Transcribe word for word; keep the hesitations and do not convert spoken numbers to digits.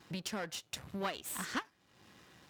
be charged twice. Uh-huh.